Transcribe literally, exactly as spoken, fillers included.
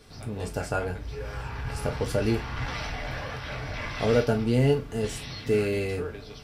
en esta saga que está por salir. Ahora también este